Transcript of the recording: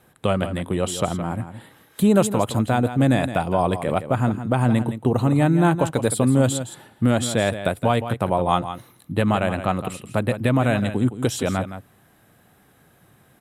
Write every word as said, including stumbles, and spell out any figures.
toimet niin kuin jossain määrin. Kiinnostavaksihan tämä nyt menee, tämä vaalikevät. Vähän, vähän niin kuin turhan jännää, koska tässä on myös, myös se, että vaikka tavallaan demareiden kannatus, tai de, demareiden niin kuin ykkös ja nämä